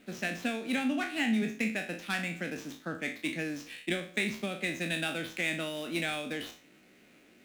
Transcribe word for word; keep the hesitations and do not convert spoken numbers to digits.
said. So, you know, on the one hand, you would think that the timing for this is perfect because, you know, Facebook is in another scandal, you know, there's